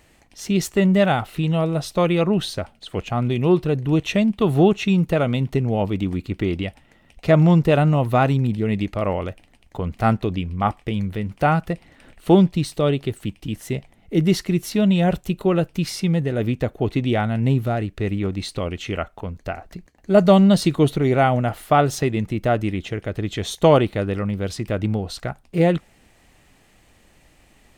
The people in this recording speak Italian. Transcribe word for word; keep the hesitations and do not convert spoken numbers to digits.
si estenderà fino alla storia russa, sfociando in oltre duecento voci interamente nuove di Wikipedia, che ammonteranno a vari milioni di parole, con tanto di mappe inventate, fonti storiche fittizie e descrizioni articolatissime della vita quotidiana nei vari periodi storici raccontati. La donna si costruirà una falsa identità di ricercatrice storica dell'Università di Mosca e al